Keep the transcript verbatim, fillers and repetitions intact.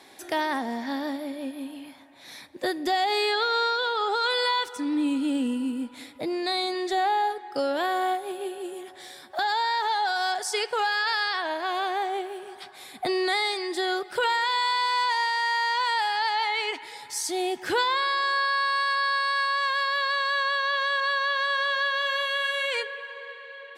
Sky, the day you left me, an angel cried. Oh, she cried, an angel cried, she cried.